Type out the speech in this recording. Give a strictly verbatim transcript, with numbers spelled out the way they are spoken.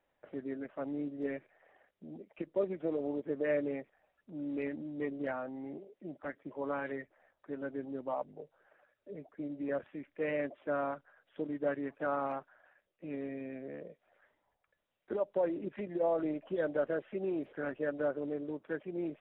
delle famiglie che poi si sono volute bene ne, negli anni, in particolare quella del mio babbo, e quindi assistenza, solidarietà, eh, però poi i figlioli, chi è andato a sinistra, chi è andato nell'ultrasinistra,